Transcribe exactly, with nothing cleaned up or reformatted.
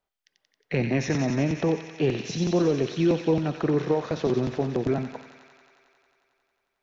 En ese momento, el símbolo elegido fue una cruz roja sobre un fondo blanco.